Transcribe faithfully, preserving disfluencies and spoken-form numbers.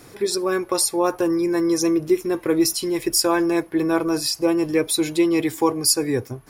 Мы призываем посла Танина незамедлительно провести неофициальное пленарное заседание для обсуждения реформы Совета.